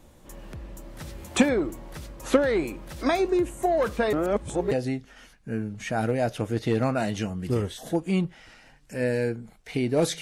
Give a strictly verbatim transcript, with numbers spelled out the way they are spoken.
two, three, maybe four tables. از این شهرهای اطراف تهران انجام میده. خب این پیداست